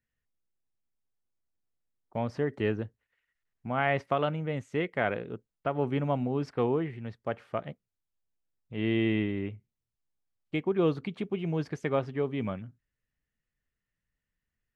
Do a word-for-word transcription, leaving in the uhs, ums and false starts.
Com certeza. Mas falando em vencer, cara, eu tava ouvindo uma música hoje no Spotify e fiquei curioso, que tipo de música você gosta de ouvir, mano?